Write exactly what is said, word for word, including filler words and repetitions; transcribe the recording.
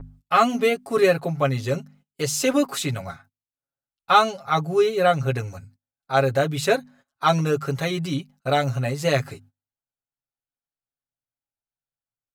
आं बे कुरियार कम्पानिजों एसेबो खुसि नङा। आं आगुयै रां होदोंमोन आरो दा बिसोर आंनो खोन्थायो दि रां होनाय जायाखै!